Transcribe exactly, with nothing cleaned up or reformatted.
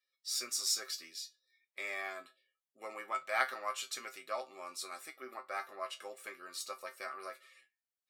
since the sixties. And when we went back and watched the Timothy Dalton ones, and I think we went back and watched Goldfinger and stuff like that, and we're like,